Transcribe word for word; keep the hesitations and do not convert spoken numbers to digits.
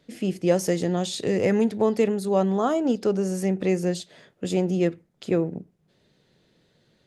cinquenta, ou seja, nós, eh, é muito bom termos o online e todas as empresas hoje em dia que eu